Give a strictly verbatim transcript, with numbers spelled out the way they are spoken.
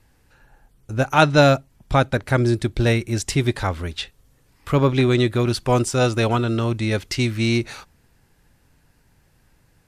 The other part that comes into play is T V coverage. Probably when you go to sponsors, they want to know, do you have T V?